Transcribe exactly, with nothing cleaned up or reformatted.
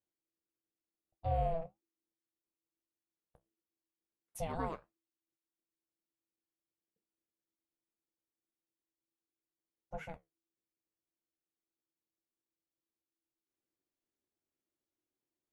嗯，结了呀。不是。